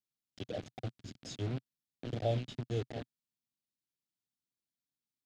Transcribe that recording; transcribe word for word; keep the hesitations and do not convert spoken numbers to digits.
Als Komposition und räumliche Wirkung.